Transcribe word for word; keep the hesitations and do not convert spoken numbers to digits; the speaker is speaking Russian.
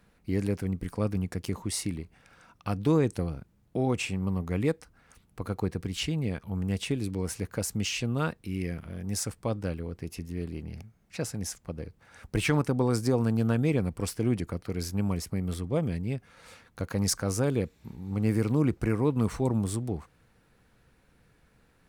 Я для этого не прикладываю никаких усилий. А до этого очень много лет по какой-то причине у меня челюсть была слегка смещена, и не совпадали вот эти две линии. Сейчас они совпадают. Причем это было сделано не намеренно, просто люди, которые занимались моими зубами, они, как они сказали, мне вернули природную форму зубов.